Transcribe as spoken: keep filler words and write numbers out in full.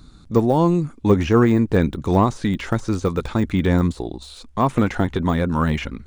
The long, luxuriant, and glossy tresses of the Typee damsels often attracted my admiration.